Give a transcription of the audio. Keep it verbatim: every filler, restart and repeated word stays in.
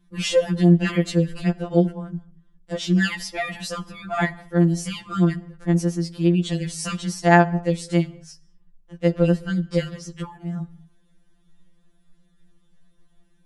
We should have done better to have kept the old one, though she might have spared herself the remark, for in the same moment the princesses gave each other such a stab with their stings that they both fell dead as a doornail.